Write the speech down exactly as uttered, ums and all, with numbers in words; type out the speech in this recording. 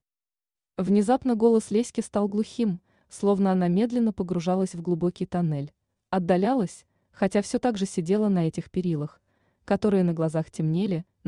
Внезапно голос Леськи стал глухим, словно она медленно погружалась в глубокий тоннель, отдалялась, хотя все так же сидела на этих перилах, которые на глазах темнели,